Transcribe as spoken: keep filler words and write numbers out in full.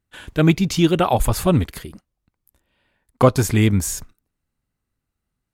damit die Tiere da auch was von mitkriegen. Gott des Lebens.